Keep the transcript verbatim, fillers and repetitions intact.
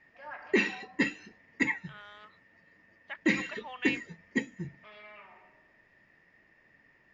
Kế hoạch tiếp theo à, chắc không kết hôn em.